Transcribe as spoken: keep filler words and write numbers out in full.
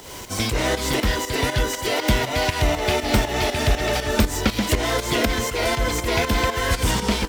Dance, dance, dance, dance. Dance, dance, dance, dance.